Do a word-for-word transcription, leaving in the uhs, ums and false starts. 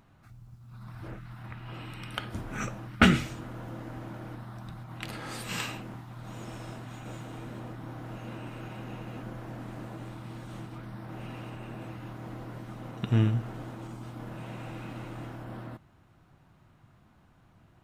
Mhm.